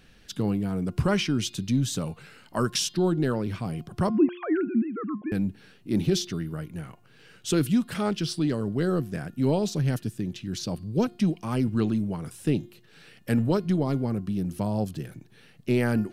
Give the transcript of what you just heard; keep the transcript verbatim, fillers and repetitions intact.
what's going on, and the pressures to do so are extraordinarily high, probably higher than they've ever been in history right now. So if you consciously are aware of that, you also have to think to yourself, what do I really want to think? And what do I want to be involved in? And